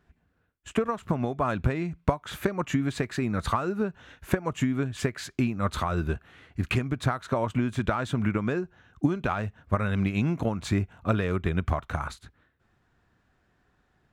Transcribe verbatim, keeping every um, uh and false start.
Støt os på MobilePay, boks femogtyve seks enogtredive, femogtyve seks enogtredive. Et kæmpe tak skal også lyde til dig, som lytter med. Uden dig var der nemlig ingen grund til at lave denne podcast.